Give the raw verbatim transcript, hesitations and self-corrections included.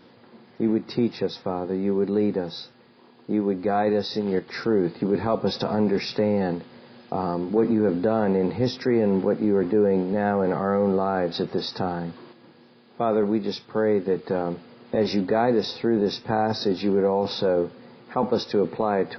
You would teach us, Father. You would lead us. You would guide us in your truth. You would help us to understand um, what you have done in history and what you are doing now in our own lives at this time. Father, we just pray that um, as you guide us through this passage, you would also help us to apply it to